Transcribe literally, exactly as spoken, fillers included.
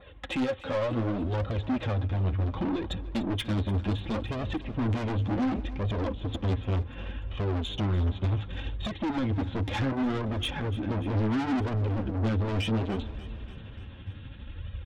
T F card, or like S D card, depending on what you want to call it, which goes into this slot here. sixty-four gigabytes for weight, gives you lots of space for, for storing and stuff. sixteen megapixel camera, which has a really good resolution. It is